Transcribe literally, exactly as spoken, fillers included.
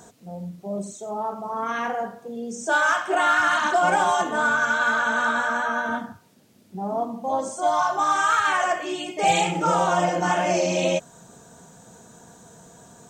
Nomposo amarti sacra corona, non posso amarti, tengo il mare.